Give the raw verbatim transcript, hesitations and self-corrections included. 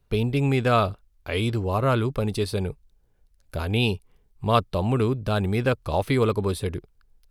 Painting మీద ఐదు వారాలు పని చేశాను, కానీ మా తమ్ముడు దాని మీద కాఫీ ఒలకబోసాడు.